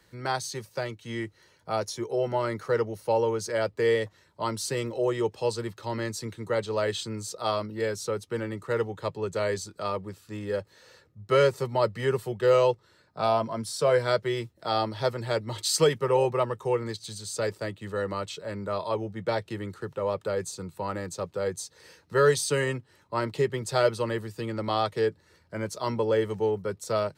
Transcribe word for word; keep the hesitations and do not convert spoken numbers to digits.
Massive thank you uh, to all my incredible followers out there. I'm seeing all your positive comments and congratulations. Um, yeah, so it's been an incredible couple of days uh, with the uh, birth of my beautiful girl. Um, I'm so happy. Um, haven't had much sleep at all, but I'm recording this to just say thank you very much. And uh, I will be back giving crypto updates and finance updates very soon. I'm keeping tabs on everything in the market, and it's unbelievable. But uh,